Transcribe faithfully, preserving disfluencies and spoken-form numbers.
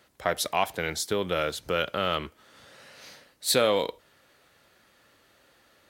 pipes often and still does. But um, so